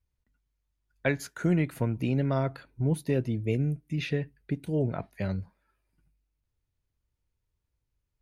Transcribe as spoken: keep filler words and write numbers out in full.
Als König von Dänemark musste er die wendische Bedrohung abwehren.